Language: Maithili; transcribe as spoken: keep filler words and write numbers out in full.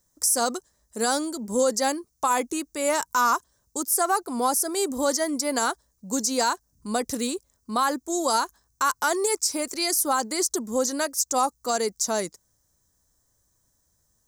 सब रंग, भोजन, पार्टी पेय आ उत्सवक मौसमी भोजन जेना गुजिया, मठरी, मालपुआ आ अन्य क्षेत्रीय स्वादिष्ट भोजनक स्टॉक करैत छथि।